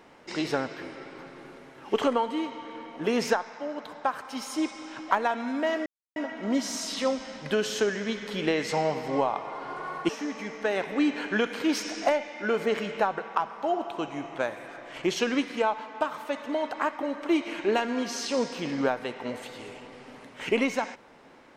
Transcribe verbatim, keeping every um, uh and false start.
esprits impurs. Autrement dit, les apôtres participent à la même mission de celui qui les envoie. Jésus du Père, oui, le Christ est le véritable apôtre du Père et celui qui a parfaitement accompli la mission qu'il lui avait confiée. Et les apôtres